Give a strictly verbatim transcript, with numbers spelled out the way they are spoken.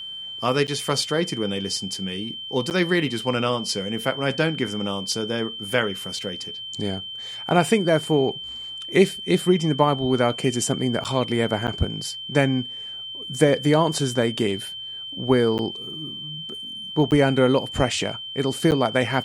Are they just frustrated when they listen to me? Or do they really just want an answer? And in fact, when I don't give them an answer, they're very frustrated. Yeah. And I think, therefore, if if reading the Bible with our kids is something that hardly ever happens, then the, the answers they give will will be under a lot of pressure. It'll feel like they have